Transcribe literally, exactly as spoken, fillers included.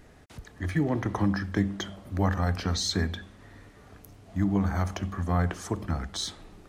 If you want to contradict what I just said, you will have to provide footnotes.